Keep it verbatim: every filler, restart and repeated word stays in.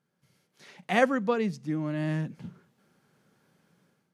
Everybody's doing it.